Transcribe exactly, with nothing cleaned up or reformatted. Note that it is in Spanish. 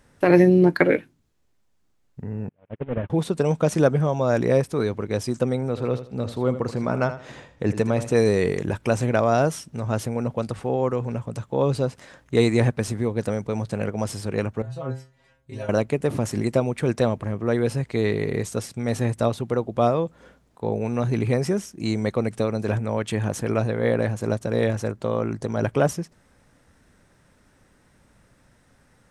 estar haciendo una carrera. Mm, la verdad que mira, justo tenemos casi la misma modalidad de estudio, porque así también nosotros nos suben por semana el tema este de las clases grabadas, nos hacen unos cuantos foros, unas cuantas cosas, y hay días específicos que también podemos tener como asesoría de los profesores. Y la verdad que te facilita mucho el tema. Por ejemplo, hay veces que estos meses he estado súper ocupado con unas diligencias y me he conectado durante las noches a hacer los deberes, a hacer las tareas, a hacer todo el tema de las clases.